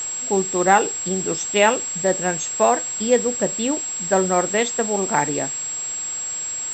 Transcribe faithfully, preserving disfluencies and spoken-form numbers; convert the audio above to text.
cultural, industrial, de transport i educatiu del nord-est de Bulgària.